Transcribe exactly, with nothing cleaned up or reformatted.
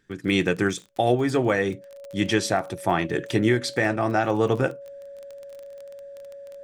with me that there's always a way, you just have to find it. Can you expand on that a little bit?